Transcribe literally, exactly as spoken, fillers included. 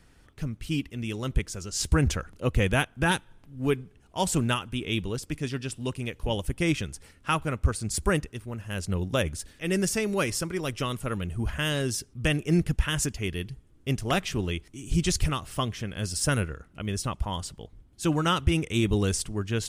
compete in the Olympics as a sprinter. Okay, that that would also not be ableist because you're just looking at qualifications. How can a person sprint if one has no legs? And in the same way, somebody like John Fetterman, who has been incapacitated intellectually, he just cannot function as a senator. I mean, it's not possible. So we're not being ableist. We're just